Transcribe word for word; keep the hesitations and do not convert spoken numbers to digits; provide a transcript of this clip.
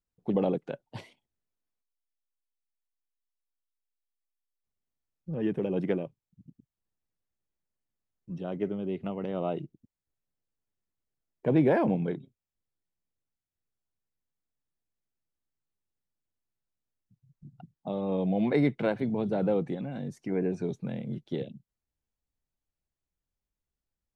कुछ बड़ा लगता है। हाँ, ये थोड़ा लॉजिकल है। जाके तुम्हें देखना पड़ेगा भाई। कभी गए हो मुंबई? अ, मुंबई की ट्रैफिक बहुत ज्यादा होती है ना, इसकी वजह से उसने ये किया है।